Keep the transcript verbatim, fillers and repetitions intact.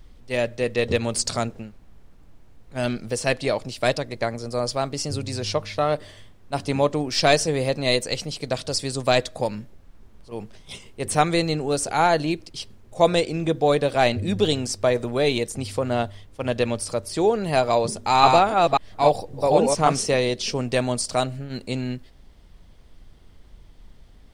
der, der, der Demonstranten. Ähm, weshalb die auch nicht weitergegangen sind, sondern es war ein bisschen so diese Schockstarre nach dem Motto, scheiße, wir hätten ja jetzt echt nicht gedacht, dass wir so weit kommen. So. Jetzt haben wir in den U S A erlebt, ich komme in Gebäude rein. Übrigens, by the way, jetzt nicht von einer, von einer Demonstration heraus, aber, aber auch bei uns haben es ja jetzt schon Demonstranten in